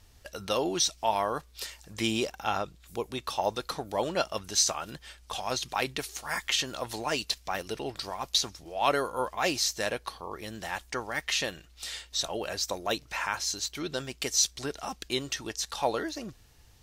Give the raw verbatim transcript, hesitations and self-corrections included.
those are the uh, what we call the corona of the sun, caused by diffraction of light by little drops of water or ice that occur in that direction. So as the light passes through them, it gets split up into its colors and